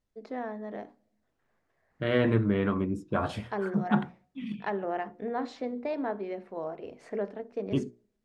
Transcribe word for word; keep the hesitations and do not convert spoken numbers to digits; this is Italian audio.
del genere. Eh, nemmeno, mi dispiace. Allora, allora, nasce in te ma vive fuori. Se lo trattieni,